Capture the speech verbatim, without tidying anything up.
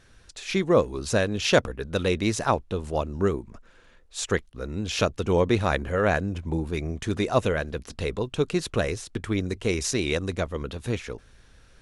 She rose and shepherded the ladies out of one room. Strickland shut the door behind her and, moving to the other end of the table, took his place between the K C and the government official.